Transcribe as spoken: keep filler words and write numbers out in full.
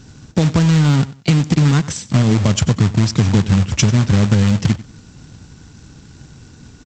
помпа на Ем три Max. А, обаче пък ако искаш готиното черно, трябва да е Ем три